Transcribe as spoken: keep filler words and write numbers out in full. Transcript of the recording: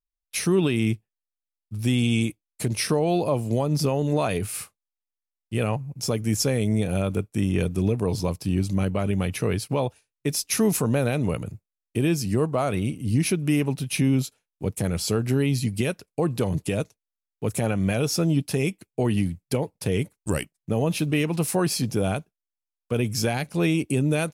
truly the control of one's own life. You know, it's like the saying uh, that the uh, the liberals love to use, my body, my choice. Well, it's true for men and women. It is your body. You should be able to choose what kind of surgeries you get or don't get, what kind of medicine you take or you don't take. Right. No one should be able to force you to that. But exactly in that